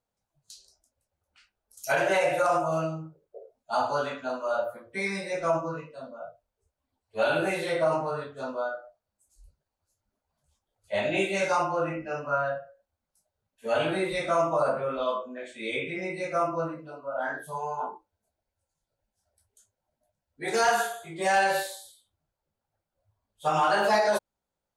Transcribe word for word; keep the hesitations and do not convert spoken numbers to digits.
That is the example. Composite number. fifteen is a composite number. twelve is a composite number. ten is a composite number. twelve is a composite number. Next eighteen is a composite number, and so on. Because it has some other factors.